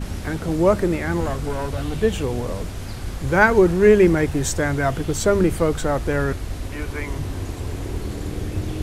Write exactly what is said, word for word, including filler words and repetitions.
and can work in the analog world and the digital world. That would really make you stand out, because so many folks out there are using